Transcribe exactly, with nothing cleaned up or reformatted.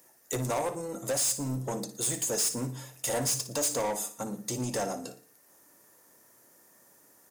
Im Norden, Westen und Südwesten grenzt das Dorf an die Niederlande.